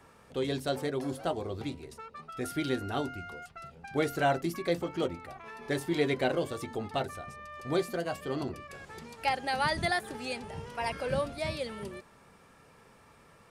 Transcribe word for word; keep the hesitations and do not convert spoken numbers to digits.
Soy el salsero Gustavo Rodríguez. Desfiles náuticos, muestra artística y folclórica, desfile de carrozas y comparsas, muestra gastronómica. Carnaval de la Subienda para Colombia y el mundo.